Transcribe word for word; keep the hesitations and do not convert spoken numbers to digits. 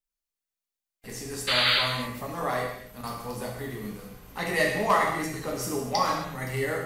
You can see the star flowing in from the right, and I'll close that preview window. I can add more. I can use click on this little one right here.